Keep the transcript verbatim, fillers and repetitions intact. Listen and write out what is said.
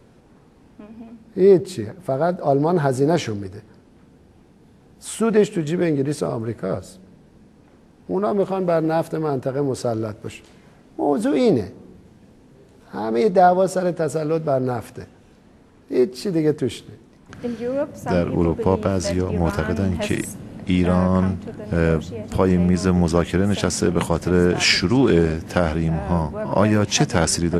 هیچی، فقط آلمان هزینه‌شون میده، سودش تو جیب انگلیس و آمریکاست. اونا میخوان بر نفت منطقه مسلط باشه. موضوع اینه، همه دعوا سر تسلط بر نفته، هیچی دیگه توش نیست. در اروپا بعضیا معتقدن که ایران پای میز مذاکره نشسته به خاطر شروع تحریم ها. آیا چه تأثیری داره؟